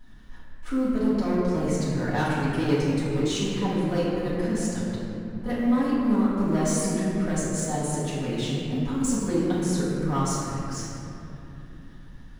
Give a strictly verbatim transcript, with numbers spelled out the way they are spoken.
Truth but a dark place to her after the gaiety to which she had of late been accustomed, that might not the less suit her present sad situation and possibly uncertain prospects.